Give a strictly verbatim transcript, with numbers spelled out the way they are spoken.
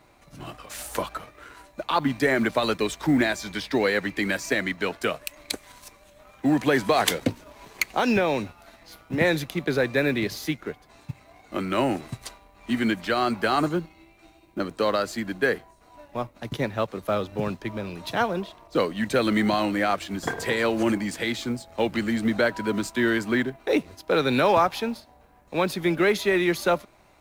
Motherfucker. I'll be damned if I let those coon asses destroy everything that Sammy built up. Who replaced Baca? Unknown. Managed to keep his identity a secret. Unknown? Even to John Donovan? Never thought I'd see the day. Well, I can't help it if I was born pigmentally challenged. So, you telling me my only option is to tail one of these Haitians? Hope he leads me back to the mysterious leader? Hey, it's better than no options. And once you've ingratiated yourself